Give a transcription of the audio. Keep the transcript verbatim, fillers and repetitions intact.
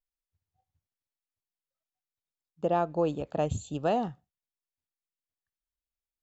Дорогой, я красивая?